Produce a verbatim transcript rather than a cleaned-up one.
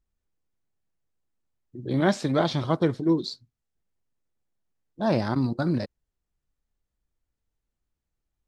بيمثل بقى عشان خاطر الفلوس. لا يا عم، مجاملة.